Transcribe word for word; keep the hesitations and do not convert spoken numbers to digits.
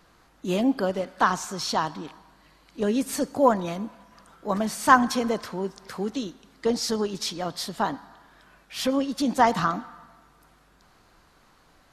严格的大师下令。有一次过年，我们上千的徒徒弟跟师父一起要吃饭，师父一进斋堂，